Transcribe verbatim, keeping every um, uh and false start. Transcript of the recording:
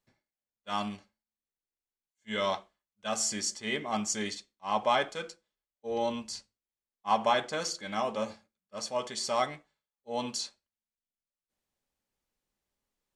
dann für das System an sich arbeitet und arbeitest, genau, das, das wollte ich sagen. Und